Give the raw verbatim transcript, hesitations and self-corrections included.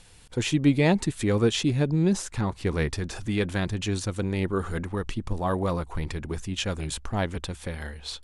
So she began to feel that she had miscalculated the advantages of a neighborhood where people are well acquainted with each other's private affairs.